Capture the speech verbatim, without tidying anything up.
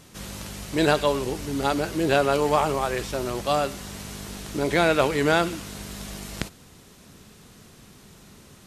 منها قوله منها ما يروى عنه عليه السلام أنه قال: من كان له إمام